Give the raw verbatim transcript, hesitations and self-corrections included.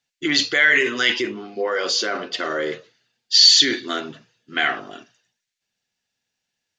He was buried in Lincoln Memorial Cemetery, Suitland, Maryland.